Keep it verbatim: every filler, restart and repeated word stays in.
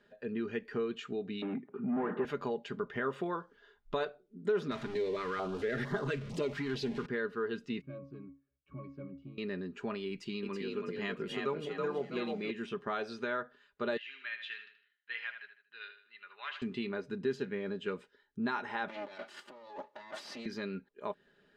a new head coach will be more difficult to prepare for. But there's nothing new about Ron Rivera. Like Doug Peterson prepared for his defense in twenty seventeen and in twenty eighteen when he was with the Panthers. So there, there won't be any major surprises there. But as you mentioned, they have the, the you know the Washington team has the disadvantage of not having that full off season of